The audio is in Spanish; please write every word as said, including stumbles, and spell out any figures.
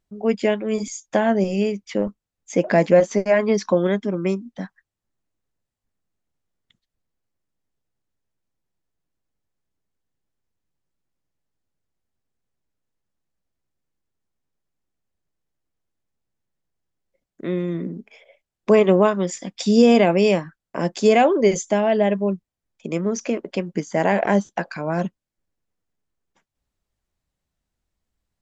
Hongo ya no está, de hecho, se cayó hace años con una tormenta. Mm, bueno, vamos, aquí era, vea, aquí era donde estaba el árbol. Tenemos que, que empezar a, a, a cavar.